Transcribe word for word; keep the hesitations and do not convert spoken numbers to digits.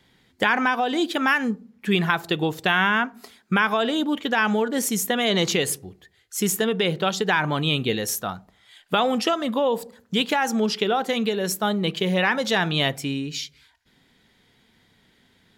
در مقاله‌ای که من تو این هفته گفتم، مقاله‌ای بود که در مورد سیستم ان اچ اس بود، سیستم بهداشت درمانی انگلستان، و اونجا میگفت یکی از مشکلات انگلستان اینه که هرم جمعیتیش